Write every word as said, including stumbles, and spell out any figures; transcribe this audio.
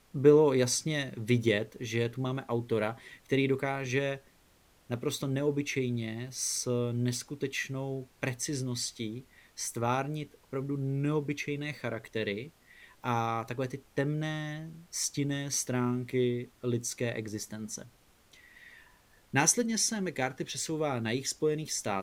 bylo jasně vidět, že tu máme autora, který dokáže naprosto neobyčejně s neskutečnou precizností stvárnit opravdu neobyčejné charaktery a takové ty temné, stinné stránky lidské existence. Následně se McCarthy přesouvá na jih Spojených států,